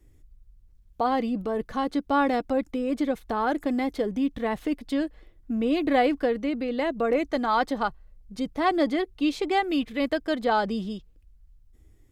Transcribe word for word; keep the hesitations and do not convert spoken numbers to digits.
भारी बरखा च प्हाड़ै पर तेज रफ्तार कन्नै चलदी ट्रैफिक च में ड्राइव करदे बेल्लै बड़े तनाऽ च हा जित्थै नजर किश गै मीटरें तक्कर जा दी ही।